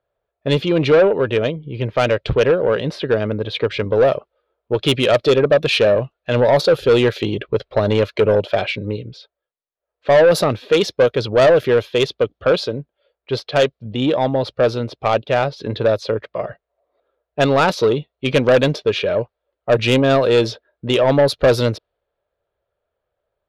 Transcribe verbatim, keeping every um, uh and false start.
And if you enjoy what we're doing, you can find our Twitter or Instagram in the description below. We'll keep you updated about the show, and we'll also fill your feed with plenty of good old-fashioned memes. Follow us on Facebook as well if you're a Facebook person. Just type The Almost Presidents Podcast into that search bar. And lastly, you can write into the show. Our Gmail is The Almost Presidents